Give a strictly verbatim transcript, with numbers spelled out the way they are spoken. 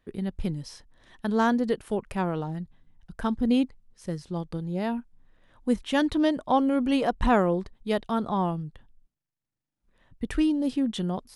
in a pinnace and landed at Fort Caroline, accompanied, says Laudonnière, with gentlemen honourably apparelled yet unarmed. Between the Huguenots